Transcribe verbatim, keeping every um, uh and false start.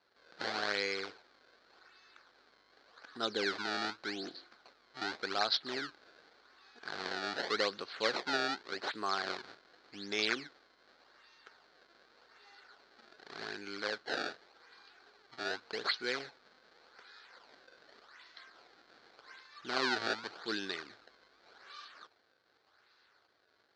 I now there is no need to use the last name, and instead of the first name it's my name, and let's do it this way. Now you have the full name.